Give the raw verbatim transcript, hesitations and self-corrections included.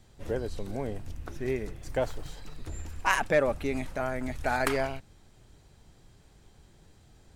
Mujeres son muy sí. escasos. Ah, pero aquí en esta, en esta área